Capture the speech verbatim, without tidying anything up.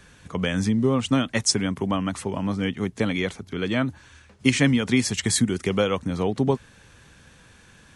a benzinből, és nagyon egyszerűen próbálom megfogalmazni, hogy, hogy tényleg érthető legyen, és emiatt részecske szűrőt kell berakni az autóba.